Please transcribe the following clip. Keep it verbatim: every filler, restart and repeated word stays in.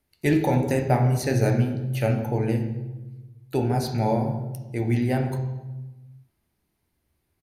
Il comptait parmi ses amis John Collet, Thomas More et William Cowper.